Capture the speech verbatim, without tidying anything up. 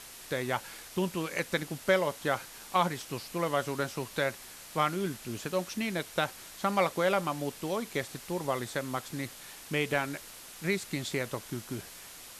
ja tuntuu, että niin kuin pelot ja ahdistus tulevaisuuden suhteen vaan yltyisi. Onko niin, että samalla kun elämä muuttuu oikeasti turvallisemmaksi, niin meidän riskinsietokyky